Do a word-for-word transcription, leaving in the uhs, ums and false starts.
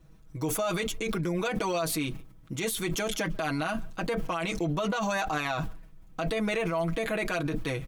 ਗੁਫਾ ਵਿੱਚ ਇੱਕ ਡੂੰਘਾ ਟੋਆ ਸੀ ਜਿਸ ਵਿੱਚੋਂ ਚੱਟਾਨਾਂ ਅਤੇ ਪਾਣੀ ਉਬਲਦਾ ਹੋਇਆ ਆਇਆ ਅਤੇ ਮੇਰੇ ਰੌਂਗਟੇ ਖੜੇ ਕਰ ਦਿੱਤੇ।